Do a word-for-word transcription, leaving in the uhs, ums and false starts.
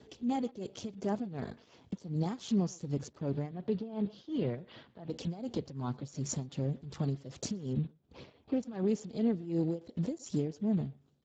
Connecticut Kid Governor. It's a national civics program that began here by the Connecticut Democracy Center in twenty fifteen. Here's my recent interview with this year's winner.